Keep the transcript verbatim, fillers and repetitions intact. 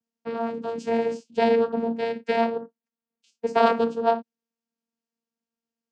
Entonces, ya digo como que, ¿qué hago? Estaba controlado.